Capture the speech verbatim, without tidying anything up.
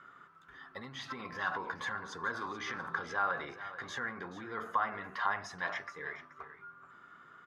An interesting example concerns the resolution of causality concerning the Wheeler-Feynman time-symmetric theory.